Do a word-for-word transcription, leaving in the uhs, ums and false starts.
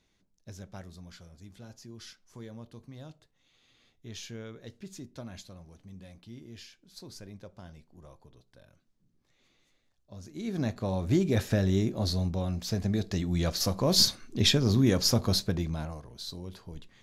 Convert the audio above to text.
ezzel párhuzamosan az inflációs folyamatok miatt, és egy picit tanástalan volt mindenki, és szó szerint a pánik uralkodott el. Az évnek a vége felé azonban szerintem jött egy újabb szakasz, és ez az újabb szakasz pedig már arról szólt, hogy